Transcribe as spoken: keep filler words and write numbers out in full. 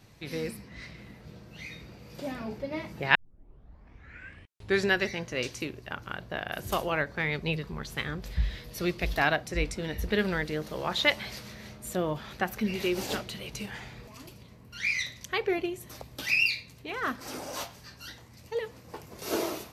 Face. Can I open it? Yeah. There's another thing today too. Uh, the saltwater aquarium needed more sand, so we picked that up today too, and it's a bit of an ordeal to wash it. So that's gonna be David's job today too. Hi birdies. Yeah.